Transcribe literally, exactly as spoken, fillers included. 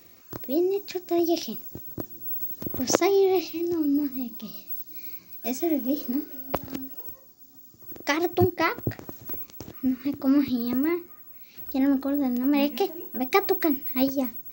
Bien hecho traje. Pues hay relleno, no sé qué. Es el gris, ¿no? Cartoon Cat. No sé cómo se llama. Ya no me acuerdo del nombre. ¿Es que? Beca Tucan. Ahí ya.